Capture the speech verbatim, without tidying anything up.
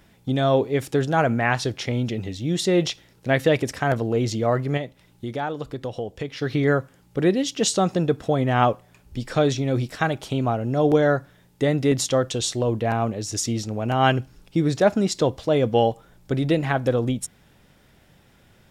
you know, if there's not a massive change in his usage, then I feel like it's kind of a lazy argument. You got to look at the whole picture here, but it is just something to point out because, you know, he kind of came out of nowhere, then did start to slow down as the season went on. He was definitely still playable, but he didn't have that elite